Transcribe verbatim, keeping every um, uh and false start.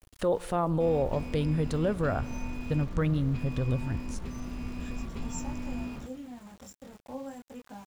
thought far more of being her deliverer than of bringing her deliverance.